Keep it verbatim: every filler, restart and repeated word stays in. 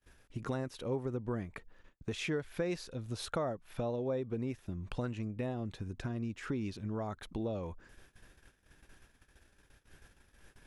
He glanced over the brink. The sheer face of the scarp fell away beneath them, plunging down to the tiny trees and rocks below.